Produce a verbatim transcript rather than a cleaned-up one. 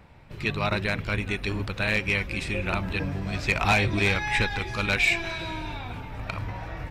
के द्वारा जानकारी देते हुए बताया गया कि श्री राम जन्मभूमि से आए हुए अक्षत कलश